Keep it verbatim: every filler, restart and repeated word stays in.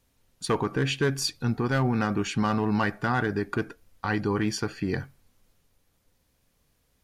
Socotește-ți întotdeauna dușmanul mai tare decât ai dori să fie.